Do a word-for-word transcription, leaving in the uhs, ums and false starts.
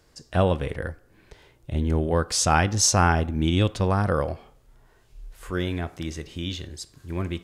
elevator, and you'll work side to side, medial to lateral, freeing up these adhesions. You want to be